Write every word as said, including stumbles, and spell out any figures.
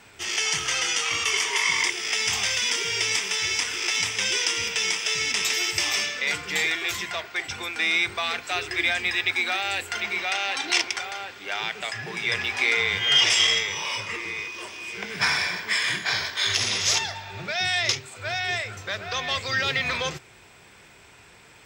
jail నుంచి తప్పించుకుంది బార్కాస్ బిర్యానీ దీనికి కాదు దీనికి కాదు యాట కొయ్యనికే పెద్దమ్మ గుళ్ళో నిన్ను